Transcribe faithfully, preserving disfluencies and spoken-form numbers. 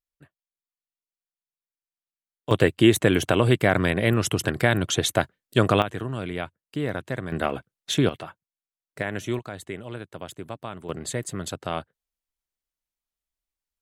Ote kiistellystä lohikäärmeen ennustusten käännöksestä, jonka laati runoilija Kiera Termendal, Siota. Käännös julkaistiin oletettavasti vapaan vuoden seitsemänsataa